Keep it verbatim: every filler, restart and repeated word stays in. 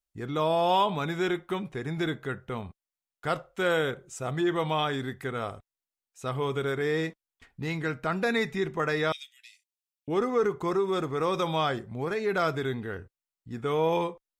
எல்லா மனிதருக்கும் தெரிந்திருக்கட்டும், கர்த்தர் சமீபமாயிருக்கிறார். சகோதரரே, நீங்கள் தண்டனை தீர்ப்படையாதபடி ஒருவருக்கொருவர் விரோதமாய் முறையிடாதிருங்கள். இதோ